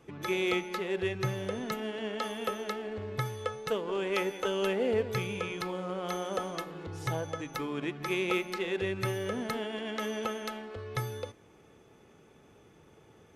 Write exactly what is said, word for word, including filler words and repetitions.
के चरण तोए तोए पीवा सतगुर के चरण